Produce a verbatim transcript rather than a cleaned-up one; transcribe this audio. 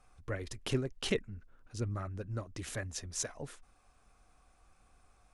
Brave to kill a kitten as a man that not defends himself.